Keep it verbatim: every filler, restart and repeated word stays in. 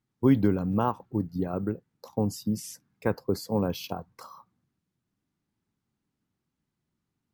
Rue de la Mare au Diable, trente-six, quatre cents La Châtre